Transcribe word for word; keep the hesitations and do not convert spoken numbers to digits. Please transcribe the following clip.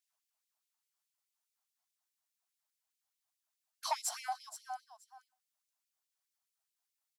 套餐套餐套餐。